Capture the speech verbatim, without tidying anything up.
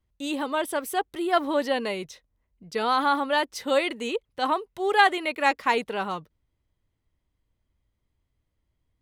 ई हमर सबसँ प्रिय भोजन अछि, जँ अहाँ हमरा छोड़ि दी तँ हम पूरा दिन एकरा खाइत रहब।